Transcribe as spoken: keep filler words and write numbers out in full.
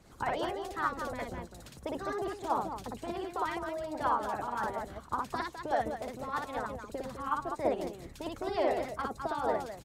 Our Evening Council members, they can't be told a twenty-five million dollars audit of such goods is not enough to keep half the city. They clear is obsolete.